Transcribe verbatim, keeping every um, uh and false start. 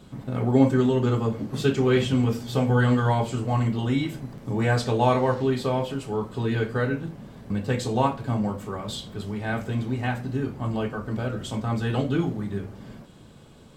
Uh, we're going through a little bit of a situation with some of our younger officers wanting to leave. We ask a lot of our police officers. We're C A L I A accredited. And it takes a lot to come work for us because we have things we have to do, unlike our competitors. Sometimes they don't do what we do.